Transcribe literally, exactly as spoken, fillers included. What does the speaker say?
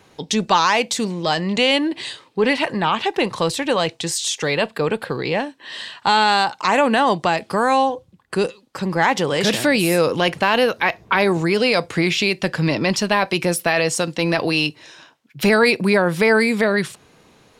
Dubai to London, would it not have been closer to like just straight up go to Korea? Uh, I don't know, but girl, good. Congratulations. Good for you. Like that is, I, I really appreciate the commitment to that because that is something that we very, we are very, very